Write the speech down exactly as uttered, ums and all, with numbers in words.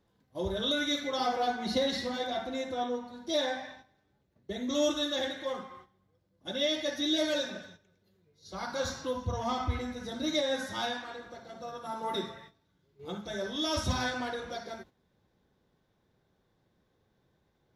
ಅವರೆಲ್ಲರಿಗೂ ಕೂಡ ಅದರಾಗ ವಿಶೇಷವಾಗಿ ಅಥಣಿ ತಾಲೂಕಕ್ಕೆ ಬೆಂಗಳೂರಿನಿಂದ ಹಿಡ್ಕೊಂಡು ಅನೇಕ ಜಿಲ್ಲೆಗಳಿಂದ ಸಾಕಷ್ಟು ಪ್ರವಾಹ ಪೀಡಿತ ಜನರಿಗೆ ಸಹಾಯ ಮಾಡಿರ್ತಕ್ಕಂಥದ್ದು ನಾನು ನೋಡಿದ್ದೆ. ಅಂತ ಎಲ್ಲ ಸಹಾಯ ಮಾಡಿರ್ತಕ್ಕಂಥ